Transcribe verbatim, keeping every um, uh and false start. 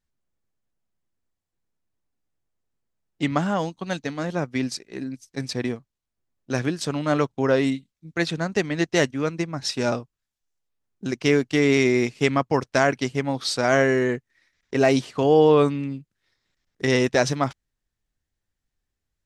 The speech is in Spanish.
Y más aún con el tema de las builds, el- en serio, las builds son una locura y impresionantemente te ayudan demasiado. Le- ¿Qué, qué gema aportar, qué gema usar, el aguijón, eh, te hace más